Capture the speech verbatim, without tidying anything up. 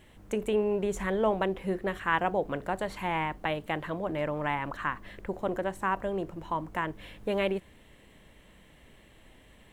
จริงๆดิฉันลงบันทึกนะคะระบบมันก็จะแชร์ไปกันทั้งหมดในโรงแรมค่ะทุกคนก็จะทราบเรื่องนี้พร้อมๆกันยังไงดิ